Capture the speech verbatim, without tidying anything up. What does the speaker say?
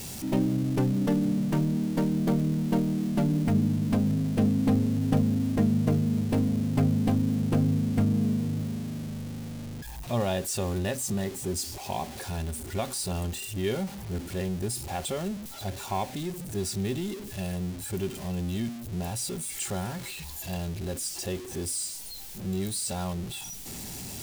Alright, so let's make this pop kind of clock sound here. We're playing this pattern. I copied this MIDI and put it on a new massive track, and let's take this new sound